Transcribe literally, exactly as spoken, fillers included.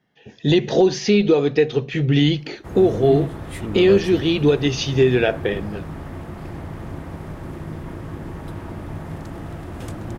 Les procès doivent être publics, oraux, et un jury doit décider de la peine.